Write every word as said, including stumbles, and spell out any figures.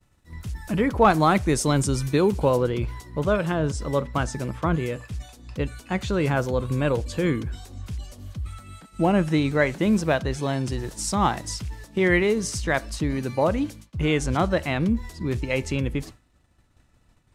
I do quite like this lens's build quality. Although it has a lot of plastic on the front here, it actually has a lot of metal too. One of the great things about this lens is its size. Here it is strapped to the body. Here's another M with the eighteen to fifty